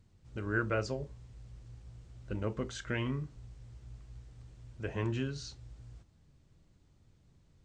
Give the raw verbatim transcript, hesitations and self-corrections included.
the rear bezel, the notebook screen, the hinges,